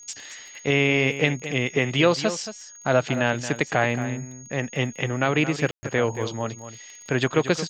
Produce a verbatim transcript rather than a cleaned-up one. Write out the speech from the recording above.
Eh, en, eh, en Diosas, a la final se te caen en, en, en un abrir y cerrar de ojos, Moni. Pero yo creo que ese es